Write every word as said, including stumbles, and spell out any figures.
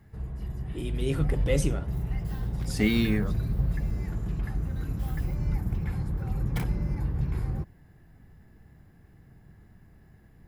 Y me dijo que pésima. Sí.